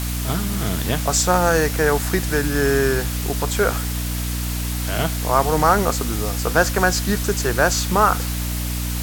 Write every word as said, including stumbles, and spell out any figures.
Ah, ja. Og så øh, kan jeg jo frit vælge operatør. Ja. Og abonnement og så videre. Så hvad skal man skifte til? Hvad er smart?